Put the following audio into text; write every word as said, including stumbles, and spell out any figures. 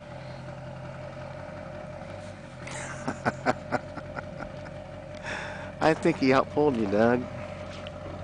I think he outpulled you, Doug.